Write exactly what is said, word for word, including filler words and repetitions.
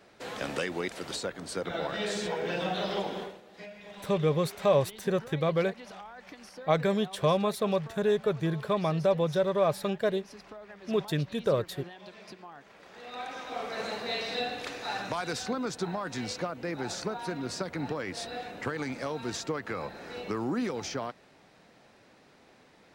And they wait for the second set of marks. ତ ବ୍ୟବସ୍ଥା ଅସ୍ଥିର ଥିବା ବେଳେ ଆଗାମୀ ଛଅ ମାସ ମଧ୍ୟରେ ଏକ ଦୀର୍ଘ ମାନ୍ଦା ବଜାରର ଆଶଙ୍କାରେ ମୁଁ ଚିନ୍ତିତ ଅଛି। By the slimmest of margins, Scott Davis slips into second place, trailing Elvis Stojko. The real shock